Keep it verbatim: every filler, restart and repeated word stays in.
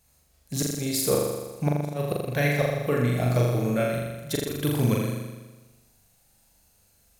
जोंनि इसोर फोथायग्राफोरनि आंखालखौ नुनानै जोबोद दुखु मोनो।